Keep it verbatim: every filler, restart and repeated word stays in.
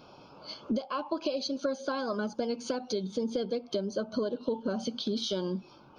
The application for asylum has been accepted since the victims of political persecution.